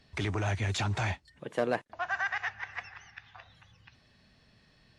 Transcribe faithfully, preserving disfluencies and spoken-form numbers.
के लिए बुलाया गया है जानता है? वो चल रहा है।